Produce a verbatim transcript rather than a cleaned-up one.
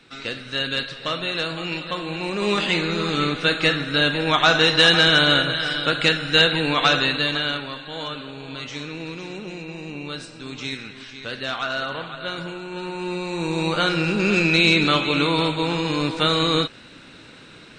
كذبت قبلهم قوم نوح فكذبوا عبدنا فكذبوا عبدنا وقالوا مجنون وازدجر فدعا ربه أني مغلوب فانتصر